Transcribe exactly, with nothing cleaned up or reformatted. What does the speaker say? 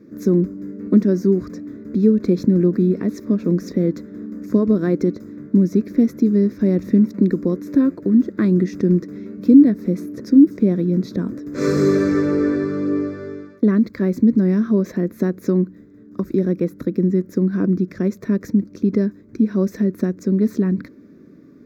Zung, untersucht, Biotechnologie als Forschungsfeld, vorbereitet, Musikfestival feiert fünften Geburtstag und eingestimmt, Kinderfest zum Ferienstart. Landkreis mit neuer Haushaltssatzung. Auf ihrer gestrigen Sitzung haben die Kreistagsmitglieder die Haushaltssatzung des Landkreises